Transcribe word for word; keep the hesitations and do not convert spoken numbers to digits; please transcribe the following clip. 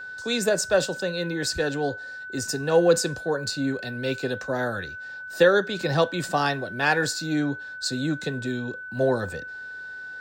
Squeeze that special thing into your schedule is to know what's important to you and make it a priority. Therapy can help you find what matters to you so you can do more of it.